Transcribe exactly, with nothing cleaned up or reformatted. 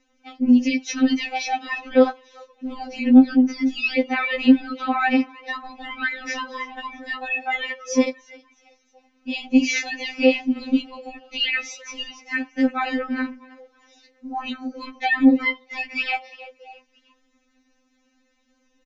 নিজের চলে যাবে সময়গুলো নদীর মধ্যে দিয়ে তারই মতো আরেকটা কুকুর সবাই নৌকা করে পালাচ্ছে। এই দৃশ্য দেখে মণি কুকুরটি আর স্থির থাকতে পারল না। মণি কুকুরটার মুখের থেকে